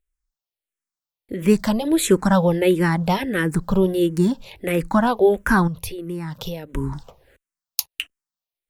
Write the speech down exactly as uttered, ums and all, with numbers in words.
Thika nĩ mũciĩ ũkoragwo na iganda na thukuru nyingĩ na ĩkoragwo kaunti-inĩ ya Kiambu.